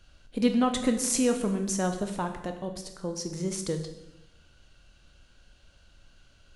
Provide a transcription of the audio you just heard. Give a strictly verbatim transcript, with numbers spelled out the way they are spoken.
He did not conceal from himself the fact that obstacles existed.